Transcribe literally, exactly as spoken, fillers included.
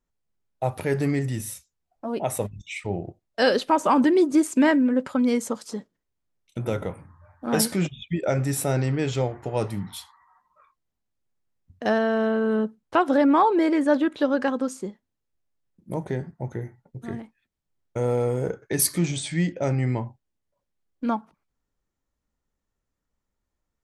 Après deux mille dix. Oui. Ah, ça va être chaud. Euh, je pense en deux mille dix même, le premier est sorti. D'accord. Est-ce Ouais. que je suis un dessin animé genre pour adultes? Euh, pas vraiment, mais les adultes le regardent aussi. Ok, ok, ok. Ouais. Euh, est-ce que je suis un humain? Non.